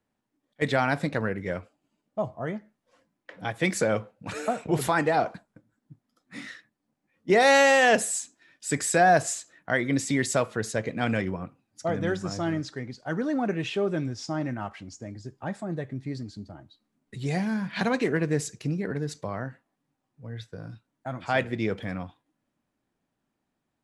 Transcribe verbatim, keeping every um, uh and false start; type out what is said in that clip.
Hey, John, I think I'm ready to go. Oh, are you? I think so. Right, we'll find out. Yes. Success. All right. You're going to see yourself for a second. No, no, you won't. It's All right. There's the sign-in screen. Because I really wanted to show them the sign-in options thing because I find that confusing sometimes. Yeah. How do I get rid of this? Can you get rid of this bar? Where's the I don't hide video panel?